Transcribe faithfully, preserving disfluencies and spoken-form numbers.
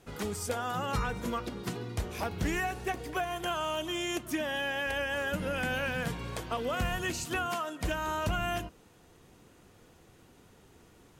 وساعد مع حبيتك بين آليتك أول شلون دارت